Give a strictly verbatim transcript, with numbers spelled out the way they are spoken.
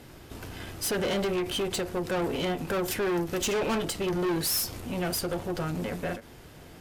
So the end of your Q-tip will go in, go through, but you don't want it to be loose, you know, so they'll hold on there better.